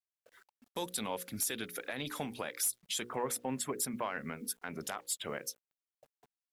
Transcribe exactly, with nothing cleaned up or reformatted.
Bogdanov considered that any complex should correspond to its environment and adapt to it.